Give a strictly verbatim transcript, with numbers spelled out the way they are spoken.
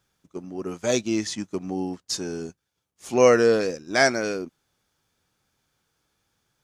You could move to Vegas. You could move to Florida, Atlanta,